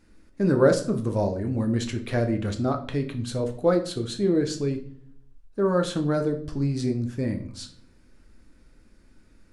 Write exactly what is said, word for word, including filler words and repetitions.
In the rest of the volume, where Mister Caddy does not take himself quite so seriously, there are some rather pleasing things.